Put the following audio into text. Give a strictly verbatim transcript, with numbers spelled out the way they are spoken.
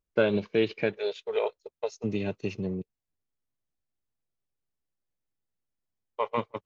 Deine Fähigkeit in der Schule aufzupassen, die hatte ich nämlich.